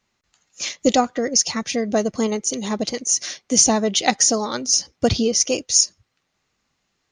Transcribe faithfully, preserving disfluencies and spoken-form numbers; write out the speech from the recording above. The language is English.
The Doctor is captured by the planet's inhabitants, the savage Exxilons, but he escapes.